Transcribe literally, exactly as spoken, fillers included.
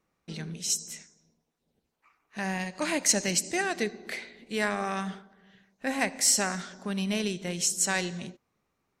kaheksateist peatükk ja üheksa kuni neliteist salmid.